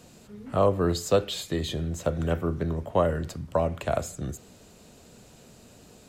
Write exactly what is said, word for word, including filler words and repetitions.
However, such stations have never been required to broadcast in